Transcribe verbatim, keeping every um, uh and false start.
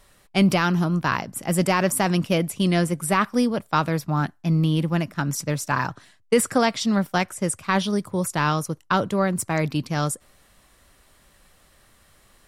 and down-home vibes. As a dad of seven kids, he knows exactly what fathers want and need when it comes to their style. This collection reflects his casually cool styles with outdoor-inspired details